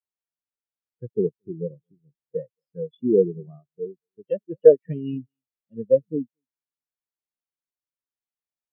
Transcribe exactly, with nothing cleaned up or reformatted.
Crystal was too little. She was six, so she waited a while. So, so Jessica started training, and eventually